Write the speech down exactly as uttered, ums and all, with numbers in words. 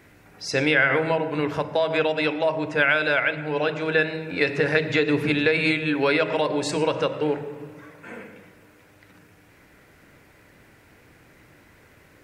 سمع عمر بن الخطاب رضي الله تعالى عنه رجلا يتهجد في الليل ويقرأ سورة الطور،